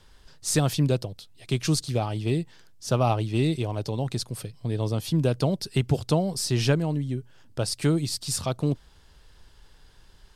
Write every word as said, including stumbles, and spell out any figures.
c'est un film d'attente. Il y a quelque chose qui va arriver, ça va arriver, et en attendant, qu'est-ce qu'on fait ? On est dans un film d'attente, et pourtant, c'est jamais ennuyeux, parce que ce qui se raconte